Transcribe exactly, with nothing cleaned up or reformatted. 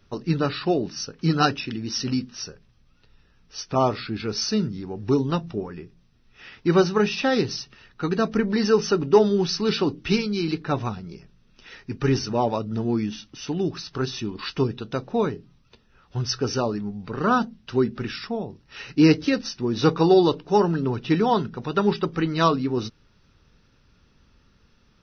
и нашелся, и начали веселиться. Старший же сын его был на поле, и, возвращаясь, когда приблизился к дому, услышал пение и ликование, и, призвав одного из слуг, спросил, что это такое. Он сказал ему: брат твой пришел, и отец твой заколол откормленного теленка, потому что принял его